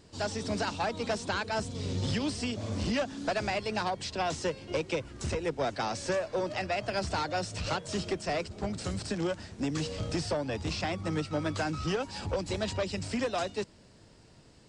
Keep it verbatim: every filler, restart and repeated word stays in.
Das ist unser heutiger Stargast, Jussi, hier bei der Meidlinger Hauptstraße, Ecke Zelleborgasse. Und ein weiterer Stargast hat sich gezeigt, Punkt fünfzehn Uhr, nämlich die Sonne. Die scheint nämlich momentan hier und dementsprechend viele Leute